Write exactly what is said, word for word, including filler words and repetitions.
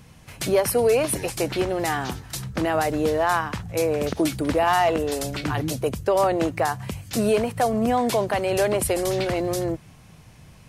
Y a su vez este, tiene una, una variedad eh, cultural, arquitectónica, y en esta unión con Canelones en un, en un